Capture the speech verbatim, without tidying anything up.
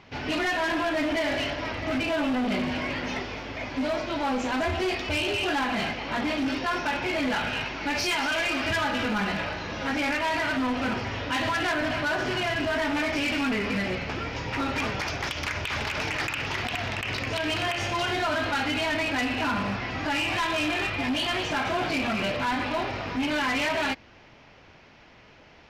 ഇവിടെ കാണുമ്പോൾ രണ്ട് കുട്ടികളുണ്ടല്ലേ, those two boys, അവർക്ക് പെയിൻഫുൾ ആണ്, അത് നിൽക്കാൻ പറ്റുന്നില്ല. പക്ഷെ അവരുടെ ഉത്തരവാദിത്വമാണ്, അത് ഇറങ്ങാതെ അവർ നോക്കണം. അതുകൊണ്ട് അവർ ഫസ്റ്റ് ഇയറിലൂടെ അങ്ങനെ ചെയ്തുകൊണ്ടിരിക്കുന്നത്. നിങ്ങളുടെ സ്കൂളിൽ ഒരു പദ്ധതിയാണ് കഴിക്കാമോ? കഴിക്കാമെങ്കിൽ നിങ്ങൾ സപ്പോർട്ട് ചെയ്യുന്നുണ്ട്. ആർക്കും നിങ്ങൾ അറിയാതെ